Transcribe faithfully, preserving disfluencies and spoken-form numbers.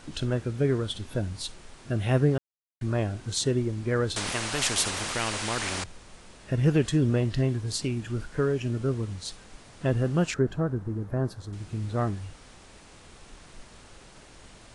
to make a vigorous defense, and having under command a city and garrison ambitious of the crown of martyrdom, had hitherto maintained the siege with courage and abilities, and had much retarded the advances of the king's army.